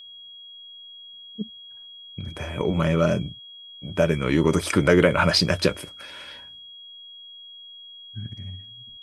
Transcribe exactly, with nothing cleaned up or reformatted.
だお前は誰の言うこと聞くんだぐらいの話になっちゃうんですよ。